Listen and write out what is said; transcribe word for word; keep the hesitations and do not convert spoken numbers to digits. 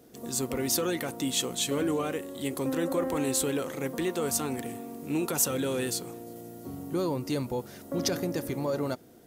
El supervisor del castillo llegó al lugar y encontró el cuerpo en el suelo repleto de sangre. Nunca se habló de eso. Luego de un tiempo, mucha gente afirmó ver una